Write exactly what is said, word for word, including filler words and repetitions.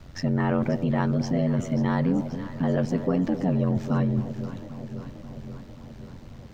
Reaccionaron retirándose del escenario al darse cuenta que había un fallo.